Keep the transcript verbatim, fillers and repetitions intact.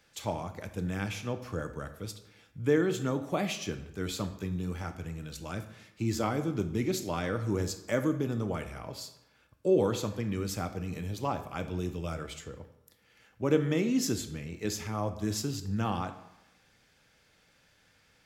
talk at the National Prayer Breakfast, there is no question there's something new happening in his life. He's either the biggest liar who has ever been in the White House, or something new is happening in his life. I believe the latter is true. What amazes me is how this is not